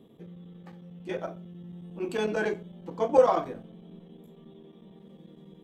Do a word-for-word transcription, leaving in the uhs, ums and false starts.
कि उनके अंदर एक तकब्बुर आ गया।